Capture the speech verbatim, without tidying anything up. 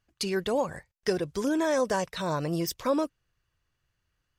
to your door. Go to Blue Nile dot com and use promo